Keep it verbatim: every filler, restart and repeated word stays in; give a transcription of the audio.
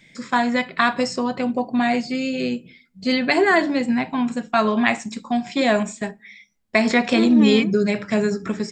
Isso faz a, a pessoa ter um pouco mais de, de liberdade mesmo, né? Como você falou, mais de confiança. Perde aquele Uhum. medo, né? Porque às vezes o professor